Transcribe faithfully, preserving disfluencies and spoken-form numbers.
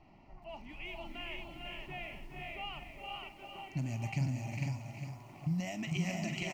Nem érdekel, nem érdekel. Nem érdekel.